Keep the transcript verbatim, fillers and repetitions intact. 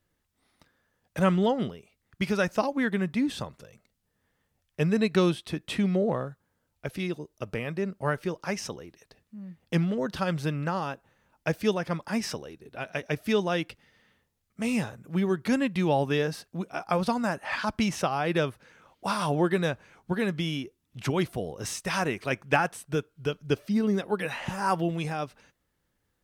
And I'm lonely because I thought we were going to do something. And then it goes to two more. I feel abandoned or I feel isolated. Mm. And more times than not, I feel like I'm isolated. I, I, I feel like, man, we were going to do all this. We, I was on that happy side of, wow, we're going to, we're going to be joyful, ecstatic. Like that's the, the, the feeling that we're going to have when we have